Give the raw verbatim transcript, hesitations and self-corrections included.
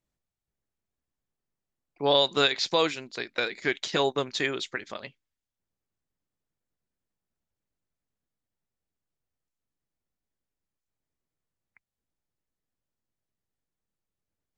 Well, the explosions that, that could kill them too is pretty funny.